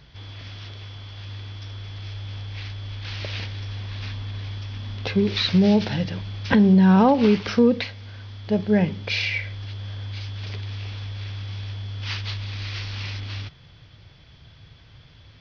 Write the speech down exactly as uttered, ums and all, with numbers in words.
Two small petals. And now we put the branch.